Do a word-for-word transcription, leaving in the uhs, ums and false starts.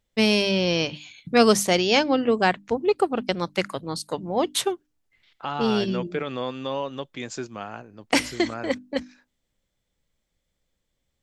Me, me gustaría en un lugar público porque no te conozco mucho Ah, no, y pero no, no, no pienses mal, no pienses mal.